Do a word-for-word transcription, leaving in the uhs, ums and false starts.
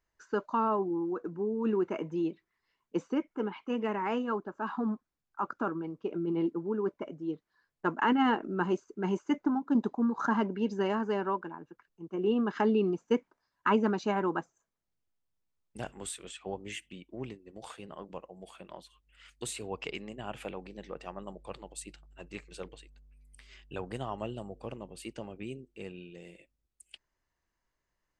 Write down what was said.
ثقة وقبول وتقدير. الست محتاجة رعاية وتفهم أكتر من ك من القبول والتقدير. طب أنا ما هي الس ما هي الست ممكن تكون مخها كبير زيها زي الراجل على فكرة، أنت ليه مخلّي إن الست عايزة مشاعره بس؟ لا، بصي بصي هو مش بيقول ان مخ هنا اكبر او مخ هنا اصغر. بصي هو كاننا عارفه، لو جينا دلوقتي عملنا مقارنه بسيطه، أنا هديلك مثال بسيط. لو جينا عملنا مقارنه بسيطه ما بين ال-